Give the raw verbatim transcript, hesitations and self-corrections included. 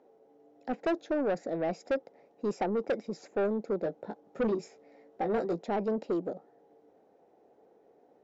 After Cho was arrested, he submitted his phone to the police, but not the charging cable.